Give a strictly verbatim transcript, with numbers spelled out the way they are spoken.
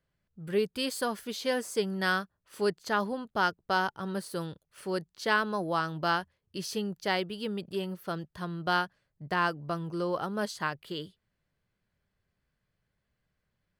British ꯑꯣꯐꯤꯁ꯭ꯌꯦꯜꯁꯤꯡꯅ food ꯆꯍꯨꯝ ꯄꯥꯛꯄ ꯑꯃꯁꯨꯡ ꯐꯨꯠ ꯆꯥꯝꯃ ꯋꯥꯡꯕ ꯏꯁꯤꯡꯆꯥꯏꯕꯤꯒꯤ ꯃꯤꯠꯌꯦꯡꯐꯝ ꯊꯝꯕ ꯗꯥꯛ ꯕꯪꯒꯂꯣ ꯑꯃ ꯁꯥꯈꯤ꯫